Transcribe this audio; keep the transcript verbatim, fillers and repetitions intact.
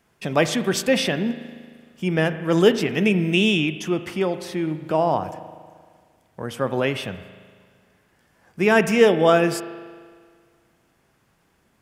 And by superstition, he meant religion, any need to appeal to God or his revelation. The idea was